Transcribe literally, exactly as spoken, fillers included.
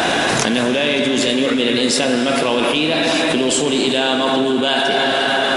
أنه لا يجوز أن يعمل الإنسان المكر والحيلة في الوصول إلى مطلوباته.